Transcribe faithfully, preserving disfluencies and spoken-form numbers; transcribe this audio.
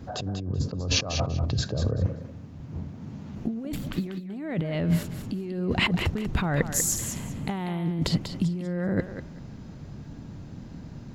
to me was the most shocking discovery. With your narrative, you had three parts, and your